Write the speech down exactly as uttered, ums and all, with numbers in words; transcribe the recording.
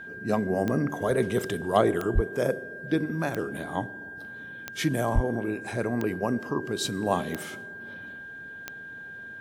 young woman, quite a gifted writer, but that didn't matter now. She now only had only one purpose in life,